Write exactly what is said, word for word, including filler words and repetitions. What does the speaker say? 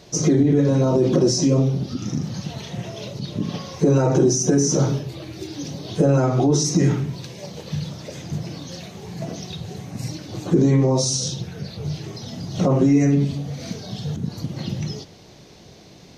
que viven en la depresión, en la tristeza, en la angustia. Pedimos también